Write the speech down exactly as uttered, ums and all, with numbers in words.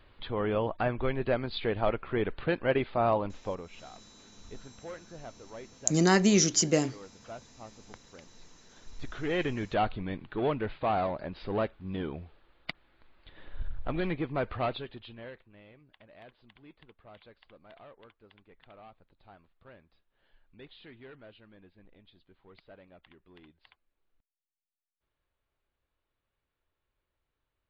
tutorial, I am going to demonstrate how to create a print-ready file in Photoshop. It's important to have the right settings Ненавижу тебя. For the best possible print. To create a new document, go under File and select New. I'm going to give my project a generic name and add some bleed to the project so that my artwork doesn't get cut off at the time of print. Make sure your measurement is in inches before setting up your bleeds.